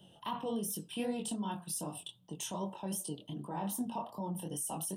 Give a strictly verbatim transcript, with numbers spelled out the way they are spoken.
Apple is superior to Microsoft, the troll posted, and grab some popcorn for the subsequent